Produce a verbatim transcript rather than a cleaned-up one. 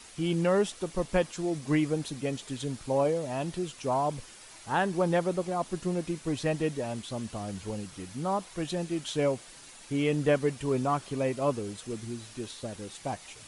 He nursed a perpetual grievance against his employer and his job, and whenever the opportunity presented, and sometimes when it did not present itself, he endeavored to inoculate others with his dissatisfaction.